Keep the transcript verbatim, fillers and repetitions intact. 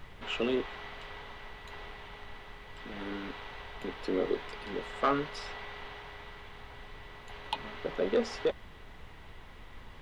Şunu activate it in the front, but I guess yeah.